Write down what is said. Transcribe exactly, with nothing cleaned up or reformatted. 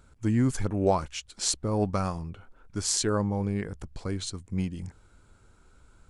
The youth had watched, spellbound, the ceremony at the place of meeting.